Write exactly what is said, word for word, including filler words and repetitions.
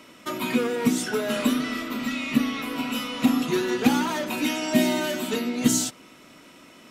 goes well.